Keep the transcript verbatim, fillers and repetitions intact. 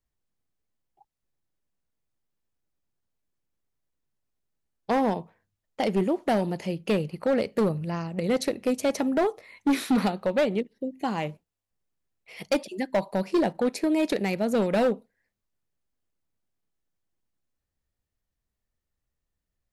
Ồ, tại vì lúc đầu mà thầy kể thì cô lại tưởng là đấy là chuyện cây tre chăm đốt, nhưng mà có vẻ như không phải. Ê, chính ra có có khi là cô chưa nghe chuyện này bao giờ đâu.